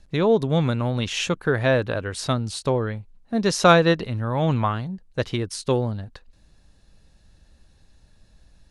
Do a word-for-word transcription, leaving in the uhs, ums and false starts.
The old woman only shook her head at her son's story and decided in her own mind that he had stolen it.